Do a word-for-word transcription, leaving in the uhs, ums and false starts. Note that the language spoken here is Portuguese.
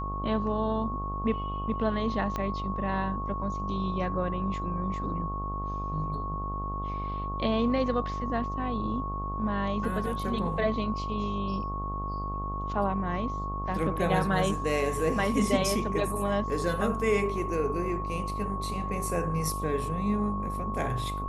Eu vou me, me planejar certinho pra, pra conseguir ir agora em junho, julho. Uhum. É, Inês, eu vou precisar sair, mas depois ah, eu te tá ligo bom. pra gente falar mais, tá? Pra eu Trocar pegar mais umas mais, ideias aí mais de ideias sobre dicas. algumas. Eu já anotei aqui do, do Rio Quente que eu não tinha pensado nisso para junho, é fantástico.